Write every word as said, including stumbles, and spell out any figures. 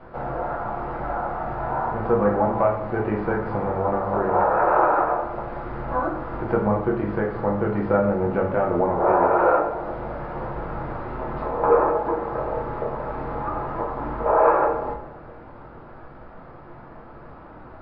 It said like one fifty-six and then one oh three. Huh? It said one fifty-six, one fifty-seven, and then jumped down to one oh three.